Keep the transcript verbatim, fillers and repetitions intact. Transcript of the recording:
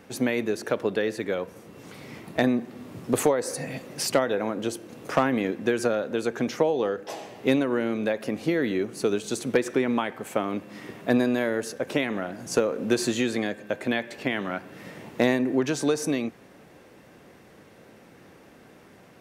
just made this a couple of days ago. And before I started, I want to just prime you. There's a, there's a controller in the room that can hear you. So there's just basically a microphone. And then there's a camera. So this is using a, a Kinect camera. And we're just listening